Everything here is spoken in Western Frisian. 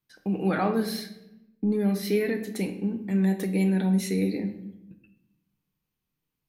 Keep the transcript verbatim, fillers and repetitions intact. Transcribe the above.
om oer alles nuansearre te tinken en net te generalisearjen.